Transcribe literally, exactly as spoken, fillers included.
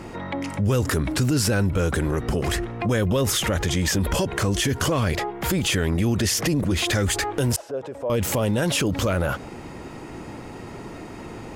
Welcome to the Zandbergen Report, where wealth strategies and pop culture collide, featuring your distinguished host and certified financial planner,